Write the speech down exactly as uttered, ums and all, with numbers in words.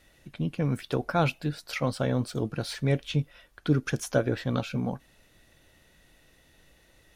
Piknikiem witał każdy wstrząsający obraz śmierci, który przedstawiał się naszym oczom.